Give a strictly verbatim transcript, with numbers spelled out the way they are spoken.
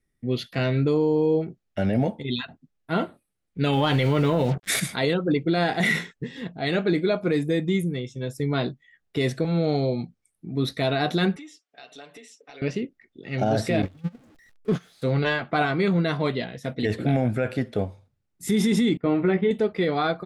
buscando ¿Anemo? el... ¿Ah? No, Anemo no. Hay una película, hay una película, pero es de Disney, si no estoy mal, que es como buscar Atlantis, Atlantis, algo así, en Ah, búsqueda. sí. Es una, para mí es una joya esa Que es como película. un flaquito. Sí, sí, sí, con un flaquito que va